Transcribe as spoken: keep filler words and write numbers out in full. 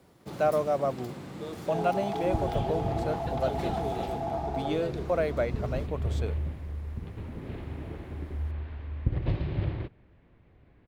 दारगा बाबु, अन्नानै बे गथ'खौ नोंसोर हगारफिन। बियो फरायबाय थानाय गथ'सो।